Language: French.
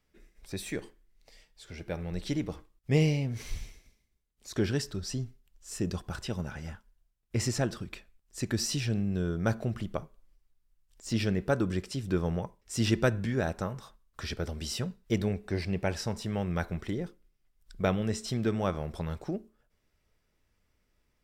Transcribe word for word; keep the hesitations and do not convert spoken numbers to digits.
C'est sûr. Est-ce que je vais perdre mon équilibre? Mais ce que je risque aussi, c'est de repartir en arrière. Et c'est ça le truc. C'est que si je ne m'accomplis pas, si je n'ai pas d'objectif devant moi, si j'ai pas de but à atteindre, que j'ai pas d'ambition, et donc que je n'ai pas le sentiment de m'accomplir, bah mon estime de moi va en prendre un coup.